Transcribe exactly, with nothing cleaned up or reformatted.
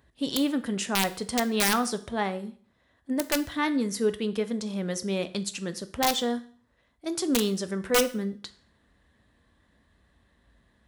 He even contrived to turn the hours of play, and the companions who had been given to him as mere instruments of pleasure, into means of improvement.